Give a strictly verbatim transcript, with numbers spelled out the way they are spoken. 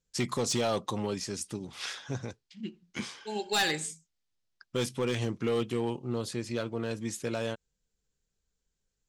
psicoseado, como dices tú. ¿Cómo cuáles? Pues, por ejemplo, yo no sé si alguna vez viste la de